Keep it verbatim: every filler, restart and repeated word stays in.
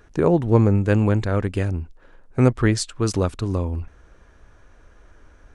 The old woman then went out again, and the priest was left alone.